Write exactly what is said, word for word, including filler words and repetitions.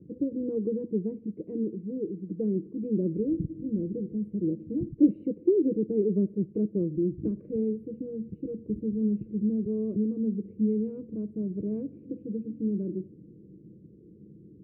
Pracowni Małgorzaty Wasik M W w Gdańsku. Dzień dobry. Dzień dobry, witam serdecznie. Coś się tworzy tutaj u Was w pracowni. Tak, jesteśmy w środku sezonu ślubnego, nie mamy wytchnienia, praca wre. To przede wszystkim mnie bardzo